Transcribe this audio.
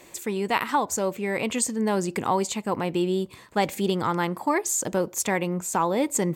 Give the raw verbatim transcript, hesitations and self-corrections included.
for you that help. So if you're interested in those, you can always check out my baby-led feeding online course about starting solids and